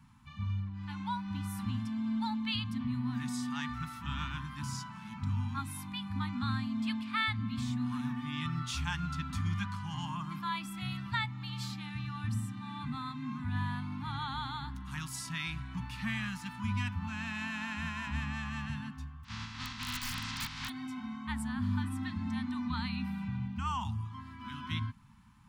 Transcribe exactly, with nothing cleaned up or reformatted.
I won't be sweet, won't be demure. This I prefer, this I adore. I'll speak my mind, you can be sure. I'll be enchanted to the core. If I say, let me share your small umbrella, I'll say, who cares if we get wet? And as a husband and a wife, no, we'll be